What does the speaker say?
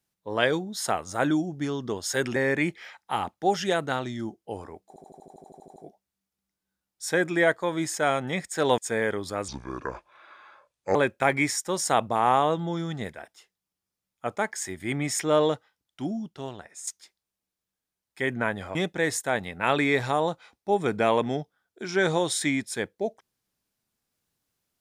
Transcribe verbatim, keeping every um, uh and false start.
Lev sa zaľúbil do sedlieri a požiadal ju o ruku. Sedliakovi sa nechcelo dcéru za zvera, ale takisto sa bál mu ju nedať. A tak si vymyslel túto lesť. Keď na ňo neprestajne naliehal, povedal mu, že ho síce pok